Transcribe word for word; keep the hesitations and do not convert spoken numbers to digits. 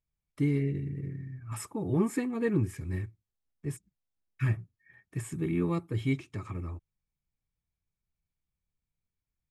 で、あそこ温泉が出るんですよね。です。はい。で、滑り終わった冷え切った体を